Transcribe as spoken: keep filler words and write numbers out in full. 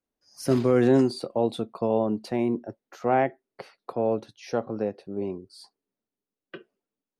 Some versions also contain a track called "Chocolate Wings".